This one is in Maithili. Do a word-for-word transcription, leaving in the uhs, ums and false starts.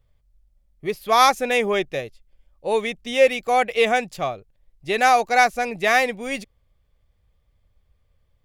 विश्वास नहि होइत अछि! ओ वित्तीय रिकॉर्ड एहन छल जेना ओकरा सङ्ग जानबूझि।